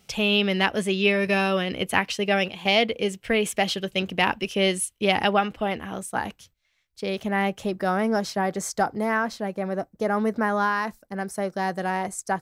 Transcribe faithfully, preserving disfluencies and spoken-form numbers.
team, and that was a year ago, and it's actually going ahead, is pretty special to think about because, yeah, at one point I was like, gee, can I keep going or should I just stop now? Should I get, with, get on with my life? And I'm so glad that I stuck